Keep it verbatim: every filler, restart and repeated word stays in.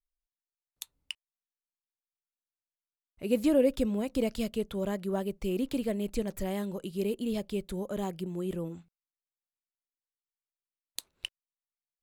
Gĩthiũrũrĩ kĩmwe kĩrĩa kĩhakĩtwo rangi wa gĩtĩri kĩriganĩtio na triangle igĩrĩ iria ihakĩtwo rangi mũirũ.